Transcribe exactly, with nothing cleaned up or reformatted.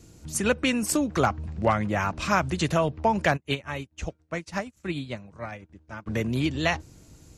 ศิลปินสู้กลับวางยาภาพดิจิทัลป้องกัน เอ ไอ ฉกไปใช้ฟรีอย่างไรติดตามประเด็นนี้และ